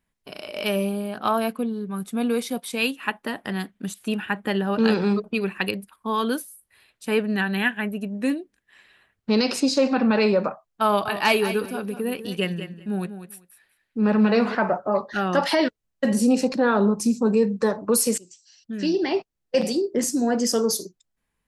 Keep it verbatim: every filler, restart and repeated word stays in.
اه آه، ياكل مارشميلو ويشرب شاي. حتى انا مش تيم حتى اللي هو الايس امم. كوفي والحاجات دي خالص. شاي بالنعناع عادي جدا. هناك في شاي مرمرية بقى. اه أنا- ايوه دقته قبل كده، يجنن موت. مرمرية وحبق، اه. طب اه. حلو. اديني فكرة لطيفة جدا. بصي يا ستي، في مم. هناك وادي اسمه وادي صدى صوت.